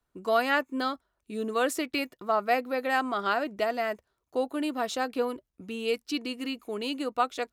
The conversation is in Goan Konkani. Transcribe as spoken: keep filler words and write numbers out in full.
गोंयांत न युनिवर्सिटींत वा वेगवेगळ्या महाविद्यालयांत कोंकणी भाशा घेवन बी ए ची डिग्री कोणीय घेवपाक शकता.